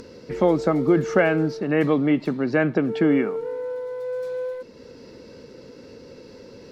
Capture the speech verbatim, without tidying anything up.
Some good friends enabled me to present them to you.